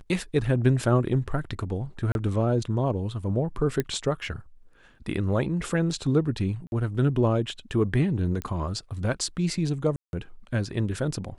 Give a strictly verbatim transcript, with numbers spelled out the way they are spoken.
If it had been found impracticable to have devised models of a more perfect structure, the enlightened friends to liberty would have been obliged to abandon the cause of that species of government as indefensible.